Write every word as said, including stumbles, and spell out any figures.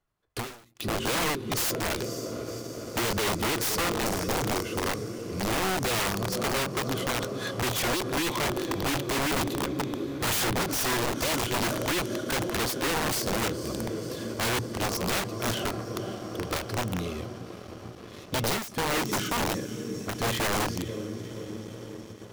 книжает Исаия. И обойдется из-за Божьего. Ну да, он сказал Падишах, для чего плохо быть повелителем? Ошибиться его так же легко, как простому смертному. А вот признать ошибку куда труднее. Единственное решение, отвечал Вазир,